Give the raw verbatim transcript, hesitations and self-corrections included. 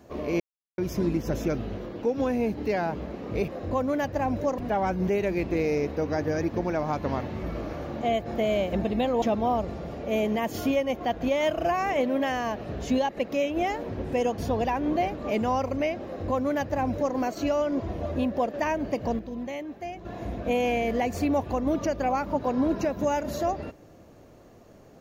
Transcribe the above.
eh, visibilización. ¿Cómo es este? A, es con una transforma bandera que te toca llevar y cómo la vas a tomar? Este, en primer lugar, mucho amor. Eh, nací en esta tierra, en una ciudad pequeña, pero grande, enorme, con una transformación importante, contundente. Eh, la hicimos con mucho trabajo, con mucho esfuerzo.